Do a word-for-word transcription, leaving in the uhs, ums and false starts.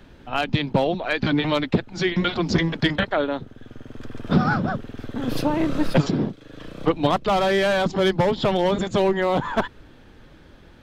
Ah, den Baum, Alter, nehmen wir eine Kettensäge mit und sägen mit Ding weg, Alter. Wahrscheinlich. Also, mit dem Radlader hier erstmal den Baumstamm rausgezogen, Junge.